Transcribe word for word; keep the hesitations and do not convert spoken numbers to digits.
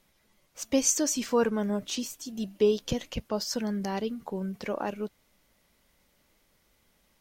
Spesso si formano cisti di Baker che possono andare incontro a rotture.